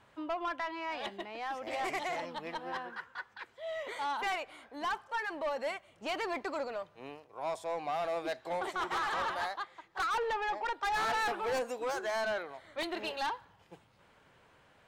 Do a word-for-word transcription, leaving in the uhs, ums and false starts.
நம்ப மாட்டாங்கயா என்னையா அப்படியா சரி லவ் பண்ணும்போது எதை விட்டு கொடுக்கணும் ரோசம் மானம் வெக்கம் கால்ல விழ கூட தயாரா இருக்கணும் கூட தயாரா இருக்கணும் விழுந்திருக்கீங்களா